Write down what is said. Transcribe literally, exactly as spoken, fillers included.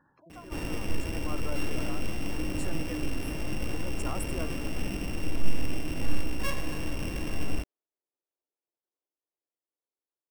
ಯೋಚನೆ ಮಾಡಿದಾಗ ಟೆನ್ಷನ್ಗೆ ಜಾಸ್ತಿ ಆಗುತ್ತೆ.